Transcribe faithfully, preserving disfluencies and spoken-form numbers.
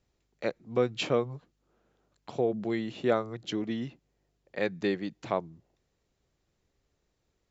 Edmund Cheng, Koh Mui Hiang Julie and David Tham.